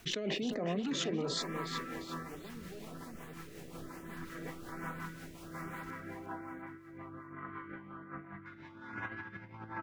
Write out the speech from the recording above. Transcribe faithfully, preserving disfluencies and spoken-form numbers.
اشتغل فيه كمهندس ولا لسه؟